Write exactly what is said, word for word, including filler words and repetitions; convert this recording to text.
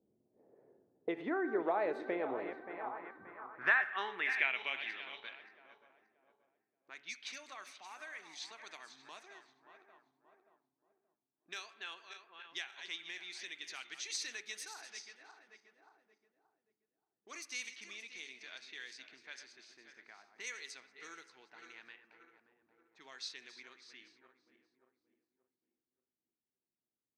If you're Uriah's family, that only's got to bug you a little bit. Like, you killed our father and you slept with our mother? No, no, no. Yeah, okay, maybe you sin against God, but you sin against us. What is David communicating to us here as he confesses his sins to God? There is a vertical dynamic to our sin that we don't see.